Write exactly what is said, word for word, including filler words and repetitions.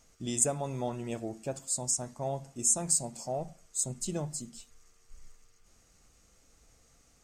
Les amendements numéros quatre cent cinquante et cinq cent trente sont identiques.